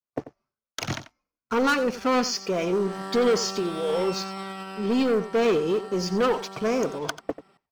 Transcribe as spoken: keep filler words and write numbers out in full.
Unlike the first game, Dynasty Wars, Liu Bei is not playable.